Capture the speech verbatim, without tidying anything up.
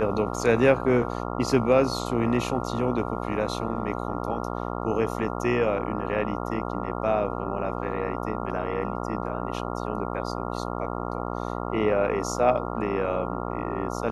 Donc, c'est-à-dire qu'il se base sur un échantillon de population mécontente pour refléter euh, une réalité qui n'est pas vraiment la vraie réalité, mais la réalité d'un échantillon de personnes qui ne sont pas contentes. Et, euh, et ça, les, euh, et ça